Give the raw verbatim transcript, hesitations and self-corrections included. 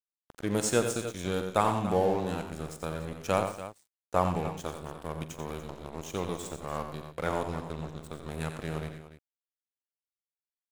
tri mesiace, čiže tam bol nejaký zastavený čas, tam bol čas na to, aby človek možno vošiel do seba, aby prehodnotil, možno sa zmenia priority.